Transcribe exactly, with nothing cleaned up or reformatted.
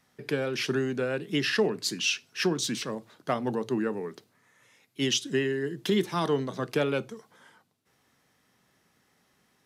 Merkel, Schröder és Scholz is. Scholz is a támogatója volt. És két-háromnak kellett